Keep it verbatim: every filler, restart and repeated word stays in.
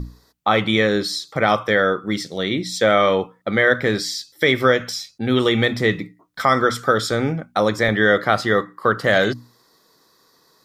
ideas put out there recently. So America's favorite newly minted congressperson, Alexandria Ocasio-Cortez,